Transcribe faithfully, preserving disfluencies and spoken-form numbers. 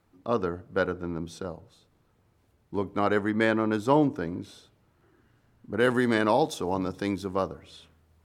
other better than themselves. Look not every man on his own things, but every man also on the things of others.